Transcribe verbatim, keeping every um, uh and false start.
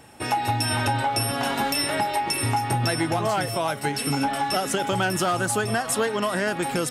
Maybe one, right. two, five beats per minute. That's it for Men's Hour this week. Next week we're not here because